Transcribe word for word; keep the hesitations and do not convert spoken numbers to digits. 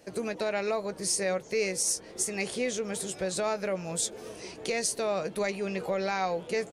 Δούμε τώρα λόγω της εορτής, συνεχίζουμε στους πεζόδρομους και στο, του Αγίου Νικολάου και